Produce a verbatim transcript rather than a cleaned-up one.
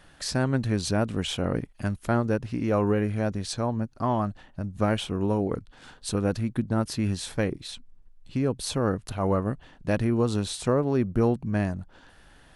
examined his adversary and found that he already had his helmet on and visor lowered, so that he could not see his face. He observed, however, that he was a sturdily built man,